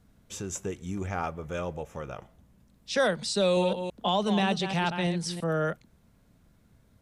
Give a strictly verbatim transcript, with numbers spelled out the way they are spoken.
that you have available for them. Sure. So all the magic happens for